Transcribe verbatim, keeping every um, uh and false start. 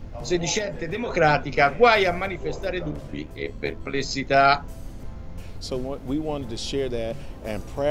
sedicente democratica, guai a manifestare dubbi e perplessità. So we wanted to share that and